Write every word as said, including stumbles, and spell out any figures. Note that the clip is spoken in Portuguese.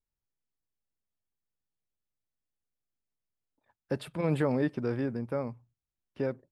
É tipo um John Wick da vida, então? Que é